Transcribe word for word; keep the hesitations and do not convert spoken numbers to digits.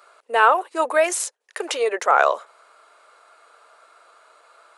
Now, Your Grace, continue the trial.